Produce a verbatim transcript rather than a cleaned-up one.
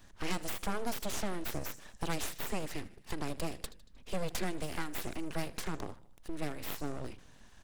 I had the strongest assurances that I should save him, and I did. He returned the answer in great trouble, and very slowly.